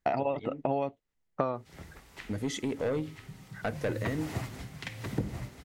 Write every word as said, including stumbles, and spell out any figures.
هو هو اه مفيش اي اي حتى الان